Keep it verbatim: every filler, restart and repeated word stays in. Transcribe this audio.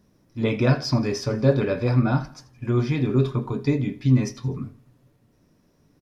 Les gardes sont des soldats de la Wehrmacht logés de l'autre côté du Peenestrom.